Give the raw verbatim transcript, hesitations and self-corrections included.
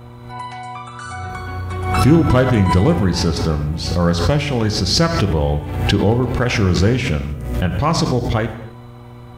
Fuel piping delivery systems are especially susceptible to overpressurization and possible pipe